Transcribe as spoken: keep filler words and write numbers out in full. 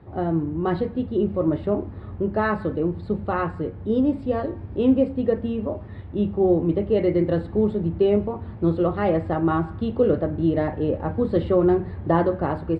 um, mas tica informação, um caso de uma fase inicial, investigativo, e com me quer dentro do transcurso de tempo, nós lo haya mais que colo tabira e acusação dado caso que